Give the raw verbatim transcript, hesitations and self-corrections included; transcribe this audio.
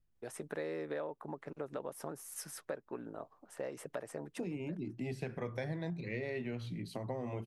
Yo siempre veo como que los lobos son su- súper cool, ¿no? O sea, y se parecen mucho. Sí, y, y se protegen entre ellos y son como muy